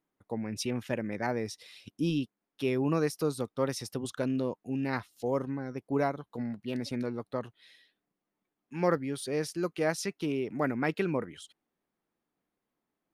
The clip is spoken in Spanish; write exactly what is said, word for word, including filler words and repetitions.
como en sí enfermedades y que uno de estos doctores esté buscando una forma de curar, como viene siendo el doctor Morbius, es lo que hace que, bueno, Michael Morbius.